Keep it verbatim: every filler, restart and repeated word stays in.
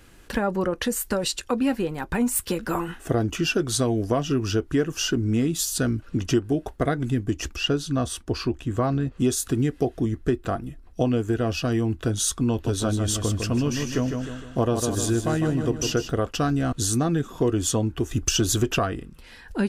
Trwa uroczystość objawienia pańskiego. Franciszek zauważył, że pierwszym miejscem, gdzie Bóg pragnie być przez nas poszukiwany, jest niepokój pytań. One wyrażają tęsknotę za nieskończonością oraz wzywają do przekraczania znanych horyzontów i przyzwyczajeń. Ojciec